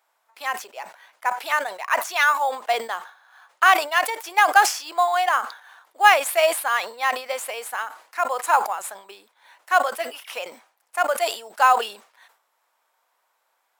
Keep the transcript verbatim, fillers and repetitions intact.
拼一粒，甲拼两粒，啊，真方便啦！啊，另外这真正有够时髦的啦！我会洗衫圆啊，你咧洗衫，较无臭汗酸味，较无这个芡，较无这油膏味。